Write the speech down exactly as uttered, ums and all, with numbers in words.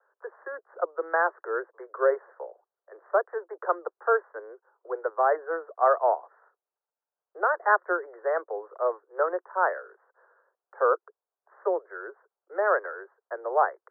The suits of the maskers be graceful, and such as become the person when the visors are off. Not after examples of known attires, Turk, soldiers, mariners, and the like.